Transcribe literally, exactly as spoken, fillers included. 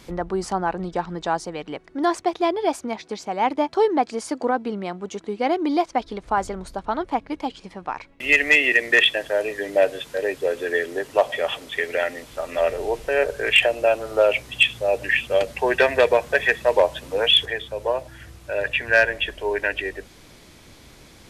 bu insanların nikahını icazə verilib. Münasibətlərini rəsmiləşdirsələr də, toy məclisi qura bilməyən bu cütlüklərə millət vəkili Fazil Mustafanın fərqli təklifi var. iyirmi iyirmi beş nəfərlik bir məclislərə icazə verilib, lap yaxın çevrənin insanları. Orada şənlənirlər iki saat, üç saat. Toydan qabaqda hesab açılır. Hesaba kimlərin ki toyuna gedib